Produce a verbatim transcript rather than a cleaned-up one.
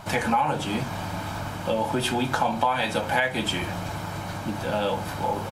technology, uh, which we combine the package with, uh,